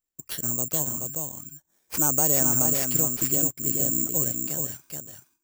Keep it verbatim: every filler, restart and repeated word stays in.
Och när han var barn, var barn snabbare än hans kropp egentligen orkade.